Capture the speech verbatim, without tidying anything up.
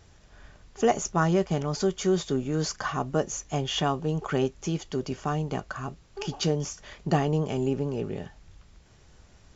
flats buyers can also choose to use cupboards and shelving creative to define their car kitchens dining and living areas